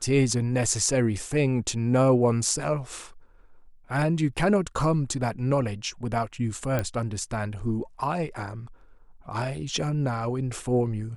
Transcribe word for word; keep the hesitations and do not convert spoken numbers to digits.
'Tis a necessary thing to know oneself, and you cannot come to that knowledge without you first understand who I am. I shall now inform you